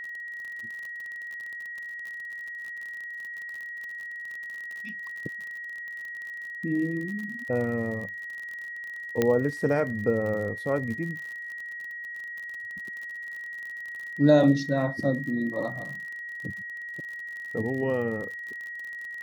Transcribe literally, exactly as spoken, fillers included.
آه هو لسه لاعب آه، صاعد جديد. لا مش لاعب صد جديد ولا حاجة. طب هو